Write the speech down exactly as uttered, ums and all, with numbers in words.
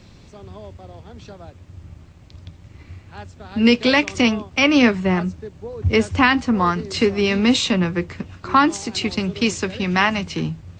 Neglecting any of them is tantamount to the omission of a constituting piece of humanity.